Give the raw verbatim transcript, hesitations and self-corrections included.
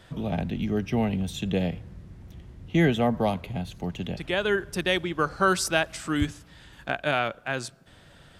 Glad that you are joining us today. Here is our broadcast for today. Together today we rehearse that truth uh, uh, as